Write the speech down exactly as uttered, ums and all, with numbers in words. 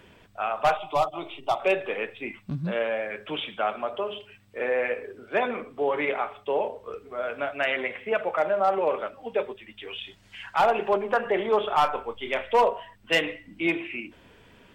βάσει του άρθρου εξήντα πέντε έτσι, mm-hmm. ε, του Συντάγματος, ε, δεν μπορεί αυτό ε, να, να ελεγχθεί από κανένα άλλο όργανο, ούτε από τη δικαιοσύνη. Άρα λοιπόν ήταν τελείως άτομο και γι' αυτό δεν ήρθε